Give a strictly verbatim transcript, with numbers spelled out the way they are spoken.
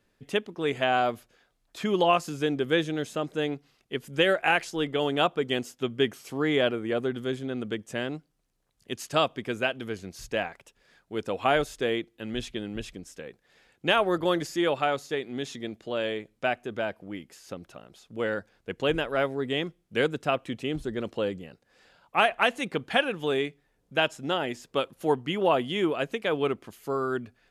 They typically have two losses in division or something. If they're actually going up against the big three out of the other division in the Big Ten, it's tough because that division's stacked with Ohio State and Michigan and Michigan State. Now we're going to see Ohio State and Michigan play back-to-back weeks sometimes where they played in that rivalry game. They're the top two teams. They're going to play again. I, I think competitively that's nice, but for B Y U, I think I would have preferred